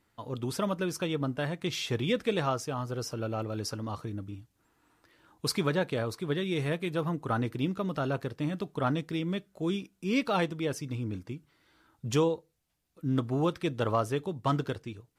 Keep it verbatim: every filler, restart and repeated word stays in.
और दूसरा मतलब इसका यह बनता है कि शरीयत के लिहाज से हज़रत सल्लल्लाहु अलैहि वसल्लम आखिरी नबी हैं। उसकी वजह क्या है? उसकी वजह यह है कि जब हम कुरान करीम का मुताला करते हैं तो कुरान करीम में कोई एक आयत भी ऐसी नहीं मिलती जो नबूवत के दरवाजे को बंद करती हो।